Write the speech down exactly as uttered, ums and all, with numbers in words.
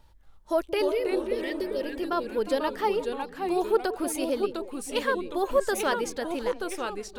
ହୋଟେଲରେ ମୁଁ ବରାଦ କରିଥିବା ଭୋଜନ ଖାଇ ବହୁତ ଖୁସି ହେଲି। ଏହା ବହୁତ ସ୍ୱାଦିଷ୍ଟ ଥିଲା।